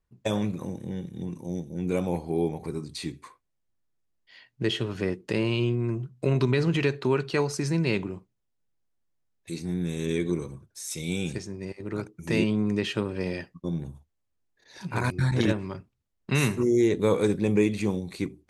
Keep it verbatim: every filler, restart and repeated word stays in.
É um, um, um, um, um drama horror, uma coisa do tipo. Deixa eu ver. Tem um do mesmo diretor que é o Cisne Negro. Cisne Negro, sim. Cisne Negro Vi, tem, deixa eu ver, amo. um Ai, drama. Hum, sei, eu eu lembrei de um que